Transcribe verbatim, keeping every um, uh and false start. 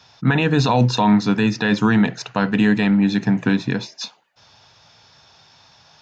Many of his old songs are these days remixed by video game music enthusiasts.